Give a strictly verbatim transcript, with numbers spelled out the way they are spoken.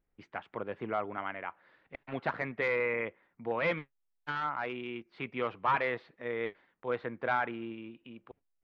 por decirlo de alguna manera. Hay mucha gente bohemia, hay sitios, bares, eh, puedes entrar y, y